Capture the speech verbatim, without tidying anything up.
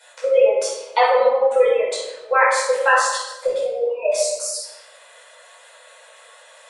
Brilliant, ever more brilliant, wax the fast, thickening mists.